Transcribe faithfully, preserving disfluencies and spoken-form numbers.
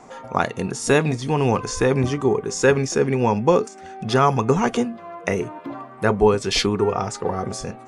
Like in the seventies, you want to go in the seventies, you go with the seventy, seventy-one bucks. John McGlockin, hey, that boy is a shooter with Oscar Robertson.